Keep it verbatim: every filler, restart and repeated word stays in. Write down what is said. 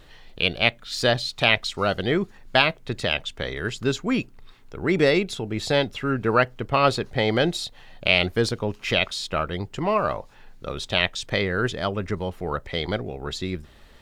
in excess tax revenue back to taxpayers this week. The rebates will be sent through direct deposit payments and physical checks starting tomorrow. Those taxpayers eligible for a payment will receive